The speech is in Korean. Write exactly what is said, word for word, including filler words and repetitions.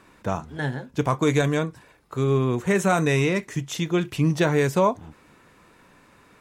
네. 이제 바꿔 얘기하면 그 회사 내에 규칙을 빙자해서